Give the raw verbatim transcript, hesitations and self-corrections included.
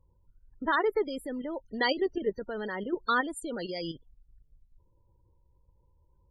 భారతదేశంలో నైరుతి రుతుపవనాలు ఆలస్యమయ్యాయి.